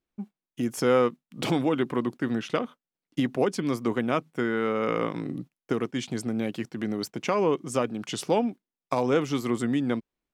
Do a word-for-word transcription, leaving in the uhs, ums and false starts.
І це доволі продуктивний шлях. І потім наздоганяти теоретичні знання, яких тобі не вистачало, заднім числом, але вже з розумінням